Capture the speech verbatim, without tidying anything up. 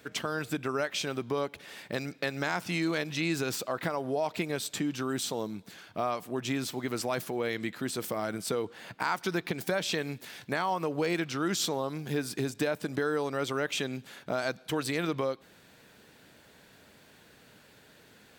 turns the direction of the book, and, and Matthew and Jesus are kind of walking us to Jerusalem, uh, where Jesus will give his life away and be crucified. And so after the confession, now on the way to Jerusalem, his, his death and burial and resurrection, uh, at, towards the end of the book,